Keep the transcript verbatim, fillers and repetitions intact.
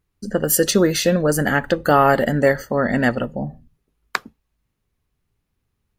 that the situation was an act of God and therefore inevitable.